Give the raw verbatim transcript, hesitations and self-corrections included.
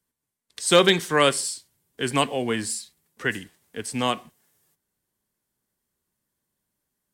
Serving for us is not always pretty. It's not